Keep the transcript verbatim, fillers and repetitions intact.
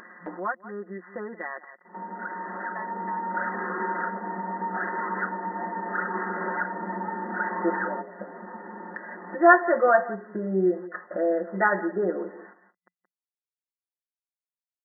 What made you say that? Já chegou a assistir é, Cidade de Deus?